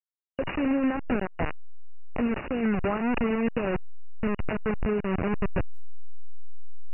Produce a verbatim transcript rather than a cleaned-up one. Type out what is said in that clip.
but she knew nothing of that, and had seen one dreary day in every breathing instant.